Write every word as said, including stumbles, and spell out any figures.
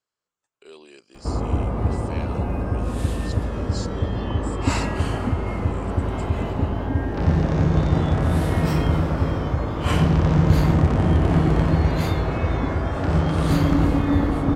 Earlier this year, we found this place.